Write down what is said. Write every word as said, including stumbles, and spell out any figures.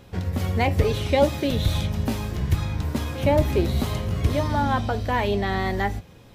Next is shellfish. Shellfish. Yung mga pagkain na nas